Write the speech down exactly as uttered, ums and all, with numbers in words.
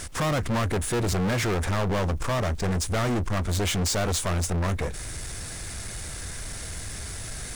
Product market fit is a measure of how well the product and its value proposition satisfies the market.